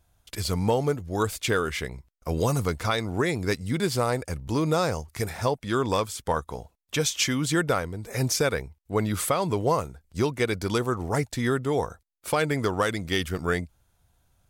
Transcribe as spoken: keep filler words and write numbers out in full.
is a moment worth cherishing. A one-of-a-kind ring that you design at Blue Nile can help your love sparkle. Just choose your diamond and setting. When you've found the one, you'll get it delivered right to your door. Finding the right engagement ring